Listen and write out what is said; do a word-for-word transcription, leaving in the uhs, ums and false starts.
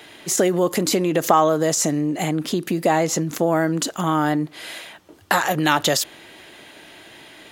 Obviously, we'll continue to follow this and, and keep you guys informed on uh, not just